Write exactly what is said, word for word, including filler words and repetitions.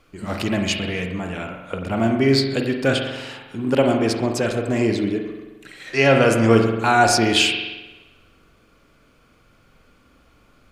Aki nem ismeri egy magyar drum and bass együttes, drum and bass koncertet nehéz úgy élvezni, hogy állsz és